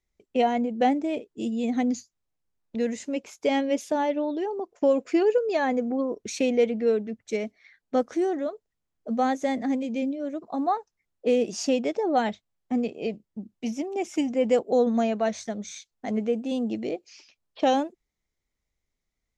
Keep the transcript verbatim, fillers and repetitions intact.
Yani ben de e, hani s- görüşmek isteyen vesaire oluyor ama korkuyorum yani bu şeyleri gördükçe. Bakıyorum bazen hani deniyorum ama e, şeyde de var. Hani e, bizim nesilde de olmaya başlamış. Hani dediğin gibi çağın